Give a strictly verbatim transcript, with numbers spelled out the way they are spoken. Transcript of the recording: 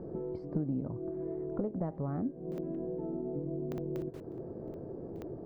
Studio. Click that one.